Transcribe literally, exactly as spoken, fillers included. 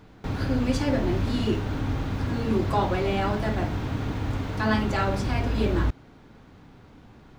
คือไม่ใช่แบบนั้นพี่คือหนูกรอกไว้แล้วแต่แบบกำลังจะเอาแช่ตู้เย็นอะ